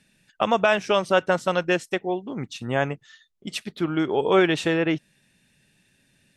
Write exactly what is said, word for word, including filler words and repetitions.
Ama ben şu an zaten sana destek olduğum için yani hiçbir türlü o öyle şeylere